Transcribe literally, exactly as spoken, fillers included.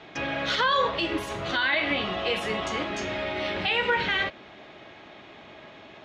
How inspiring, isn't it? Abraham